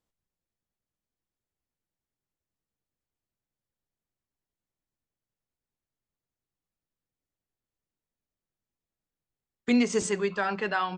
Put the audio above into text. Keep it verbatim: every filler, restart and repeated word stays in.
Quindi sei seguito anche da un